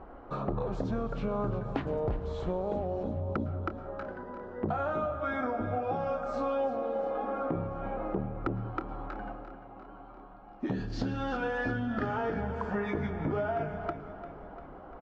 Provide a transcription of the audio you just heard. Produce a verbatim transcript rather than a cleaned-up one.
I'm still trying to fall, so I'll be the one to. It's too late at night and freaking back.